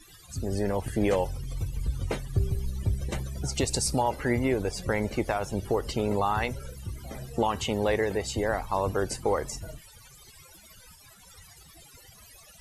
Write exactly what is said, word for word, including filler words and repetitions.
It's Mizuno Feel. It's just a small preview of the spring two thousand fourteen line, launching later this year at Holabird Sports.